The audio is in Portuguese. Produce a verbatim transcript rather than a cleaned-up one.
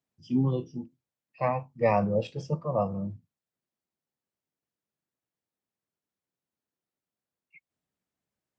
Que moleque cagado, acho que essa é a palavra, né?